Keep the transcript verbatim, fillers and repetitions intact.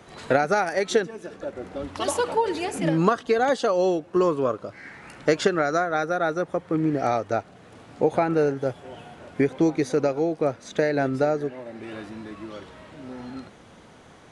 راځه اکشن تاسو کول دی سره مخ کې راشه او کلوز ورکا اکشن راځه راځه راځه خپ مين ا دا او خان دلته وختو کې صدقو کا سټایل اندازو